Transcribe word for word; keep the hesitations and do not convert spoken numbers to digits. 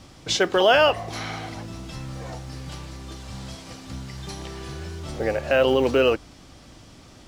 Shipper layout. We're gonna add a little bit of